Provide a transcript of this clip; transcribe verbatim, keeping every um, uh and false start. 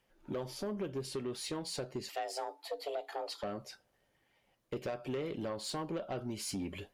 L'ensemble de solutions satisfaisant toutes les contraintes est appelé l'ensemble admissible.